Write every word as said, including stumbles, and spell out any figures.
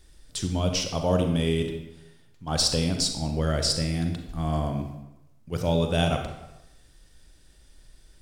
too much. I've already made my stance on where I stand. Um, with all of that, I